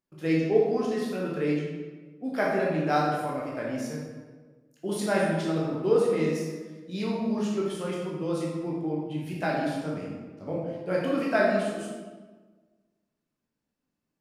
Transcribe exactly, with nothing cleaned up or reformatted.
o trade, o curso Decifrando Trade, o Carteira Blindada de forma vitalícia, os sinais de Bitinanda por doze meses e o curso de opções por doze por, por, de vitalício também, tá bom? Então é tudo vitalício,